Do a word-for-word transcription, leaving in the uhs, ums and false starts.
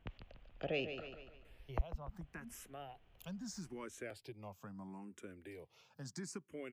Rick. He has. I think that's smart. And this is why South didn't offer him a long-term deal. As disappointing